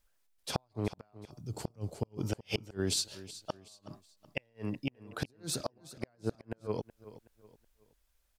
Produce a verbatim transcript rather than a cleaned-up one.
talking about the quote unquote the haters, um, and you know, because there's a lot of guys that I know